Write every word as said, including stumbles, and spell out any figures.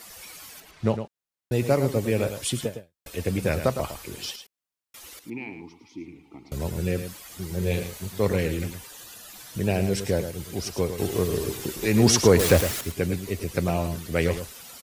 No, ei tarkoita vielä sitä, että mitään tapahtuisi. Minä en usko siihen kanssa. No, menee, menee toreille. Minä en myöskään usko, en usko, että, että, että tämä, on, tämä jo